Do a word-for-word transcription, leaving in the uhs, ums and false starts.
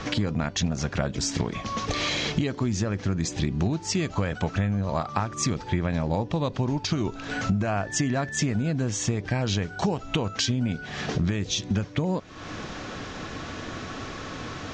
od načina za krađu struje. Iako iz elektrodistribucije, koja je pokrenula akciju otkrivanja lopova, poručuju da cilj akcije nije da se kaže ko to čini, već da to